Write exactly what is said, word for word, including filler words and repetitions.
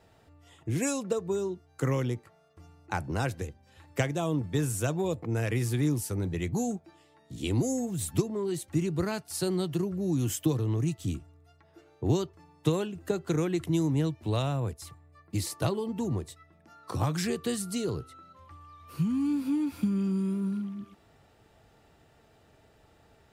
Жил да был кролик. Однажды, когда он беззаботно резвился на берегу, ему вздумалось перебраться на другую сторону реки. Вот только кролик не умел плавать, и стал он думать, как же это сделать?